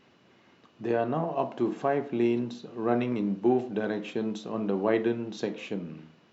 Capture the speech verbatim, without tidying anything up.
there are now up to five lanes running in both directions on the widened section